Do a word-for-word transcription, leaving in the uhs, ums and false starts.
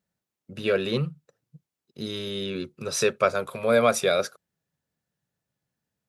violín y no sé, pasan como demasiadas